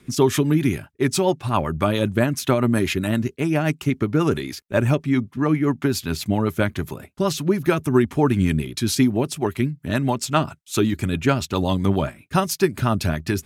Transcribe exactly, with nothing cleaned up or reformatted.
social media. It's all powered by advanced automation and A I capabilities that help you grow your business more effectively. Plus, we've got the reporting you need to see what's working and what's not, so you can adjust along the way. Constant Contact is